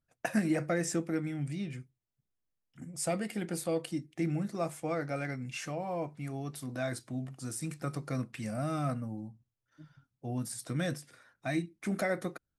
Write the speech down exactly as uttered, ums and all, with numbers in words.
e apareceu pra mim um vídeo. Sabe aquele pessoal que tem muito lá fora, galera em shopping ou outros lugares públicos assim, que tá tocando piano ou outros instrumentos? Aí tinha um cara tocando.